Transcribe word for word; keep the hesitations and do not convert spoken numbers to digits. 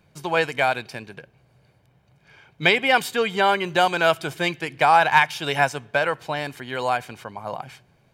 is the way that God intended it. Maybe I'm still young and dumb enough to think that God actually has a better plan for your life and for my life.